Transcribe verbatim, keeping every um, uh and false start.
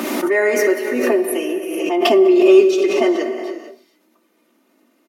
varies with frequency and can be age-dependent.